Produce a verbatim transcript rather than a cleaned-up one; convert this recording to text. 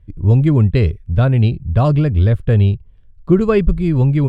వంగి ఉంటే దానిని డాగ్లెగ్ లెఫ్ట్ అని, కుడివైపుకి వంగి